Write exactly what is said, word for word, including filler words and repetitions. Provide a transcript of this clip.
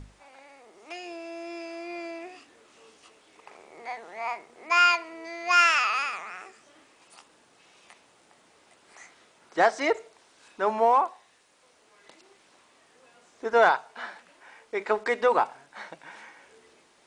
That's it? No more? Thế thôi à? Không kết thúc à?